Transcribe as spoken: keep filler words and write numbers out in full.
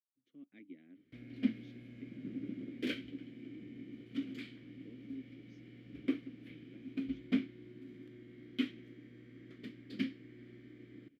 حتی اگر